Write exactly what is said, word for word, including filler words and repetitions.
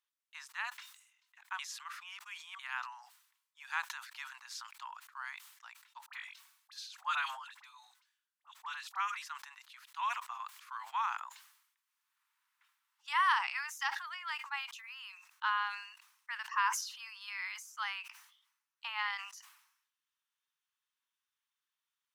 Is that... You had to have given this some thought, right? Like, okay, this is what I want to do, but it's probably something that you've thought about for a while. Yeah, it was definitely, like, my dream um, for the past few years, like, and